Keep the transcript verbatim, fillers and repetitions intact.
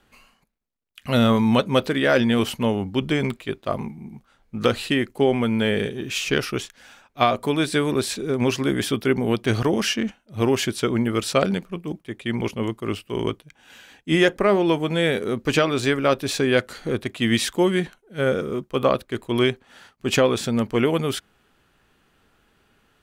матеріальні основи, будинки, там, дахи, комини, ще щось. А коли з'явилася можливість отримувати гроші, гроші – це універсальний продукт, який можна використовувати. І, як правило, вони почали з'являтися як такі військові податки, коли почалися наполеонівські